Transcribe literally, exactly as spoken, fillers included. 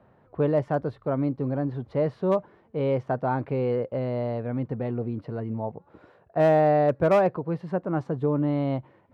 Quello è stato sicuramente un grande successo e è stato anche eh, veramente bello vincerla di nuovo. Eh, però ecco, questa è stata una stagione